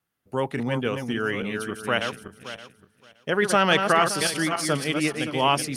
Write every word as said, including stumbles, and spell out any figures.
broken window theory needs refreshing. Every time I cross the street, some idiot in a glossy